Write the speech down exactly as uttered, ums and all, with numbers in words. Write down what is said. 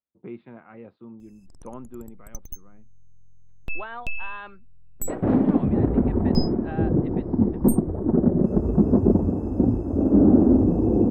patient, I assume you don't do any biopsy, right? Well, um, yes and no. I mean, I think if it's, uh, if it's, if